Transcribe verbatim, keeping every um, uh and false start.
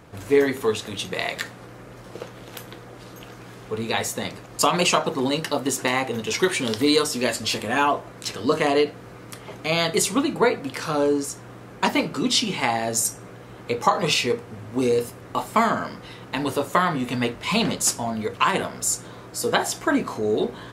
Very first Gucci bag. What do you guys think? So I'll make sure I put the link of this bag in the description of the video so you guys can check it out, take a look at it. And it's really great because I think Gucci has a partnership with Affirm. And with Affirm, you can make payments on your items. So that's pretty cool.